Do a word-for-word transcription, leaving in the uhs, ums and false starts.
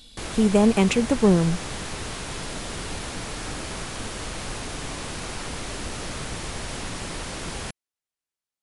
He then entered the room.